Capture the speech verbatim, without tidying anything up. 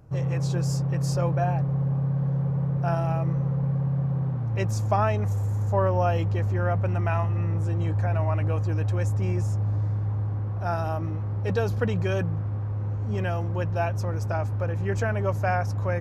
It's just, it's so bad. Um, it's fine for like if you're up in the mountains and you kind of want to go through the twisties. Um, it does pretty good, you know, with that sort of stuff. But if you're trying to go fast, quick,